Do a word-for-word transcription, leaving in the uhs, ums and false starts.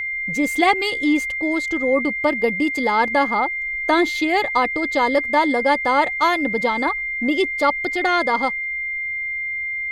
जिसलै में east coast road उप्पर गड्डी चला 'रदा हा तां शेयर आटो चालक दा लगातार हार्न बजाना मिगी चप चढ़ाऽ दा हा।